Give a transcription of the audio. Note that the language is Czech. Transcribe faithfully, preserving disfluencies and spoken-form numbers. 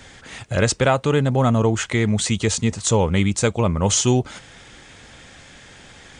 Respirátory nebo nanoroušky musí těsnit co nejvíce kolem nosu.